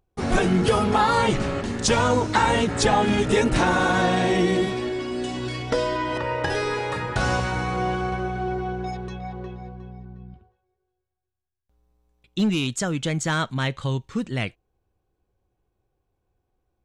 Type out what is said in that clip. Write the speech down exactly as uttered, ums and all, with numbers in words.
朋友买就爱教育电台。英语教育专家 Michael Pudlak